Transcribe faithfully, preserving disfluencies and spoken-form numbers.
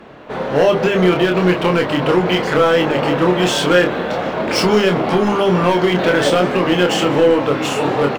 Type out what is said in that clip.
Odem i odjednom je to neki drugi kraj, neki drugi svet. Čujem puno, mnogo interesantnog, inače sam volao da